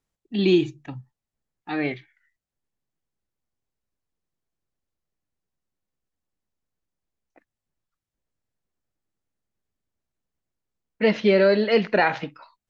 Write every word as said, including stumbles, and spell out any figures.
Listo. A ver. Prefiero el, el tráfico.